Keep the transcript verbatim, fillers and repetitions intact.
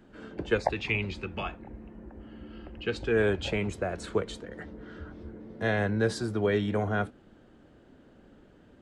just to change the button, just to change that switch there. And this is the way you don't have